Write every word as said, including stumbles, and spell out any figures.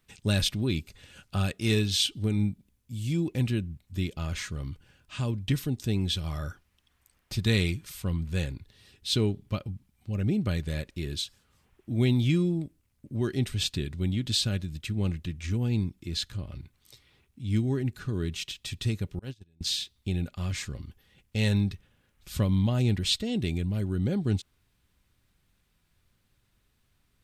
last week, uh, is when you entered the ashram, how different things are today from then. So but what I mean by that is when you were interested, when you decided that you wanted to join ISKCON, you were encouraged to take up residence in an ashram. And from my understanding and my remembrance,